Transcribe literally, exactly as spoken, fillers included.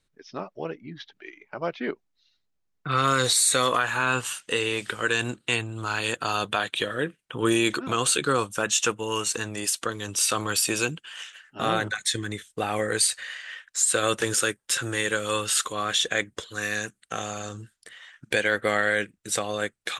It's not what it used to be. How about you? Uh, so I have a garden in my uh, backyard. We g- Oh, mostly grow vegetables in the spring and summer season. Uh, ah, not too many flowers. So things like tomato, squash, eggplant, um, bitter gourd is all like